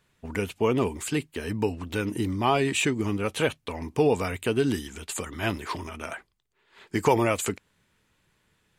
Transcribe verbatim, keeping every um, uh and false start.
Mordet på en ung flicka i Boden i maj tjugohundratretton påverkade livet för människorna där. Vi kommer att för